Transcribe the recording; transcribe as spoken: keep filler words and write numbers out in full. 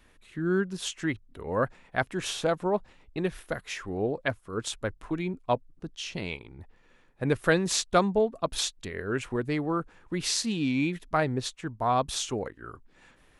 secured the street door after several ineffectual efforts by putting up the chain, and the friends stumbled upstairs, where they were received by Mister Bob Sawyer,